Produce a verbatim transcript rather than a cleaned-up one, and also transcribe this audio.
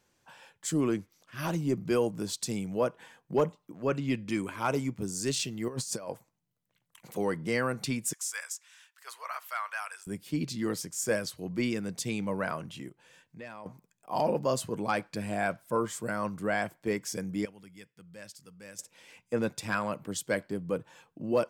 Truly, how do you build this team? What, what, what do you do? How do you position yourself for a guaranteed success? Because what I found out is the key to your success will be in the team around you. Now, all of us would like to have first round draft picks and be able to get the best of the best in the talent perspective. But what